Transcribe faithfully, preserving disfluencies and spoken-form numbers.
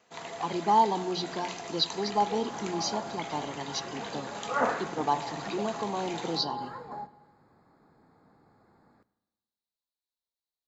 Arribà a la música després d'haver iniciat la carrera d'escultor i provar fortuna com a empresari.